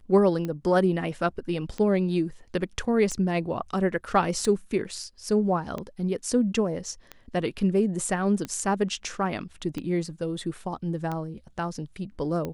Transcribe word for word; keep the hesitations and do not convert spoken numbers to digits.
Whirling the bloody knife up at the imploring youth, the victorious Magua uttered a cry so fierce, so wild, and yet so joyous, that it conveyed the sounds of savage triumph to the ears of those who fought in the valley a thousand feet below.